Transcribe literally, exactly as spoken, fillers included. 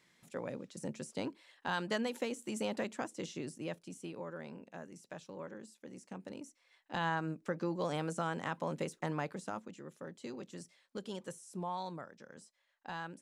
Way, which is interesting. Um, then they face these antitrust issues, the F T C ordering uh, these special orders for these companies, um, for Google, Amazon, Apple, and Facebook, and Microsoft, which you referred to, which is looking at the small mergers. Um,